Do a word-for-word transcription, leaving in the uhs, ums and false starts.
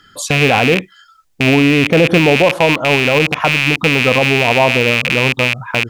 تسهِّل عليه، وكانت الموضوع fun أوي، لو أنت حابب ممكن نجرّبه مع بعض ل لو أنت حابب.